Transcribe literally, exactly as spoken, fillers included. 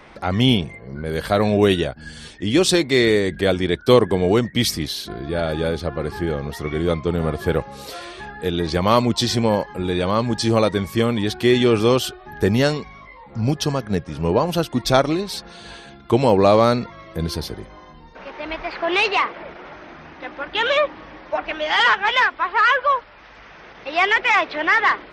A mí me dejaron huella. Y yo sé que, que al director, como buen Piscis, ya, ya desaparecido, nuestro querido Antonio Mercero, eh, les llamaba muchísimo, le llamaba muchísimo la atención, y es que ellos dos tenían mucho magnetismo. Vamos a escucharles cómo hablaban en esa serie. ¿Que te metes con ella? ¿Que por qué me...? Porque me da la gana. ¿Pasa algo? Ella no te ha hecho nada.